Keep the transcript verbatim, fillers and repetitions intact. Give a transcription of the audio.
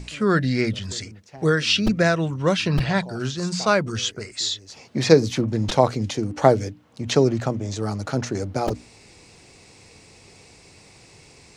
security agency, where she battled Russian hackers in cyberspace. You said that you've been talking to private utility companies around the country about